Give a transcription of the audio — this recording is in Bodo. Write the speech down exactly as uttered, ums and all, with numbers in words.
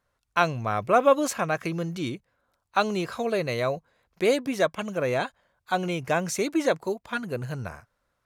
आं माब्लाबाबो सानाखैमोन दि आंनि खावलायनायाव बे बिजाब फानग्राया आंनि गांसे बिजाबखौ फानगोन होन्ना!